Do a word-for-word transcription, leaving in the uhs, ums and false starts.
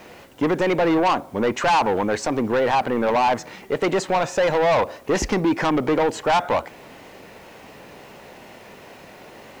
Give it to anybody you want. When they travel, when there's something great happening in their lives, if they just want to say hello, this can become a big old scrapbook.